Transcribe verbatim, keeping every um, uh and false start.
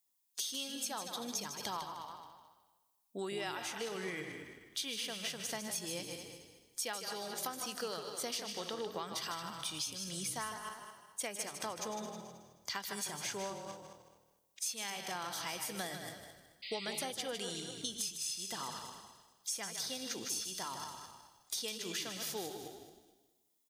天教宗讲道，五月二十六日，至圣圣三节，教宗方济各在圣伯多禄广场举行弥撒。在讲道中，他分享说：“亲爱的孩子们，我们在这里一起祈祷，向天主祈祷，天主圣父。